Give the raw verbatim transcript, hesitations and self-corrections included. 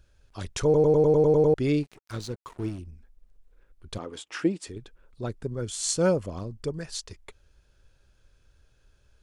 I talked big as a queen, but I was treated like the most servile domestic.